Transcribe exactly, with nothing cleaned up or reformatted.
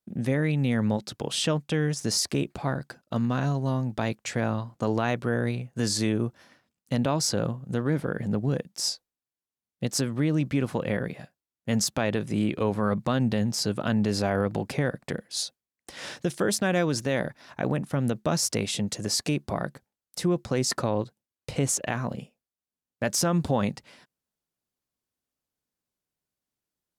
Very near multiple shelters, the skate park, a mile-long bike trail, the library, the zoo, and also the river in the woods. It's a really beautiful area, in spite of the overabundance of undesirable characters. The first night I was there, I went from the bus station to the skate park to a place called Piss Alley. At some point,